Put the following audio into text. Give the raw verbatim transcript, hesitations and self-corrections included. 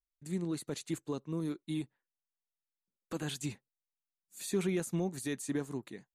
двинулась почти вплотную и... Подожди. Все же я смог взять себя в руки.